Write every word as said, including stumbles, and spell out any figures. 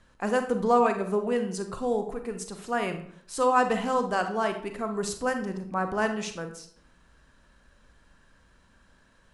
As at the blowing of the winds a coal quickens to flame, so I beheld that light become resplendent at my blandishments.